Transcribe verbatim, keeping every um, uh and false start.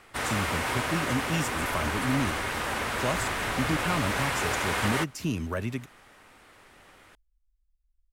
so you can quickly and easily find what you need. Plus, you can count on access to a committed team ready to go.